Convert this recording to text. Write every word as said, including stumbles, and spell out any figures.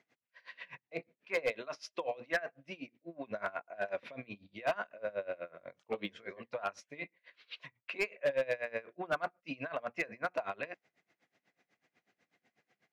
e che è la storia di una uh, famiglia uh, con i suoi contrasti che uh, una mattina, la mattina di Natale,